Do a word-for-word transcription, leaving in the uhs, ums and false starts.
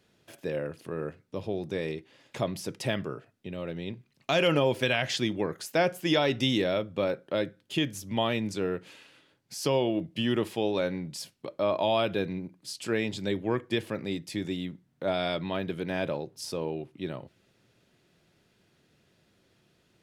there for the whole day come September. You know what I mean? I don't know if it actually works. That's the idea, but uh, kids' minds are so beautiful and uh, odd and strange, and they work differently to the uh, mind of an adult. So, you know.